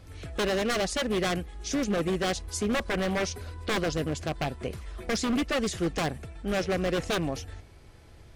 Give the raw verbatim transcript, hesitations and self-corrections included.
pero de nada servirán sus medidas si no ponemos todos de nuestra parte. Os invito a disfrutar, nos lo merecemos.